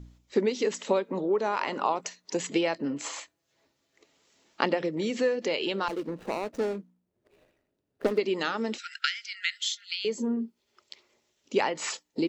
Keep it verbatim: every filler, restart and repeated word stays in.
Für mich ist Volkenroda ein Ort des Werdens. An der Remise der ehemaligen Pforte können wir die Namen von all den Menschen lesen, die als